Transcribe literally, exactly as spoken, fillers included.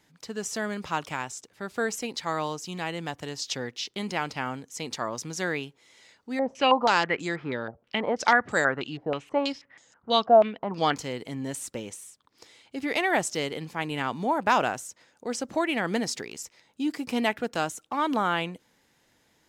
to the Sermon Podcast for First Saint Charles United Methodist Church in downtown Saint Charles, Missouri. We are so glad that you're here, and it's our prayer that you feel safe, welcome, and wanted in this space. If you're interested in finding out more about us or supporting our ministries, you can connect with us online